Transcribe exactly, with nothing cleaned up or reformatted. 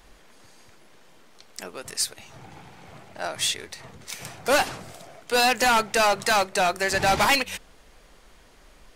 I'll go this way. Oh, shoot. Ah! Ah, dog, dog, dog, dog. There's a dog behind me.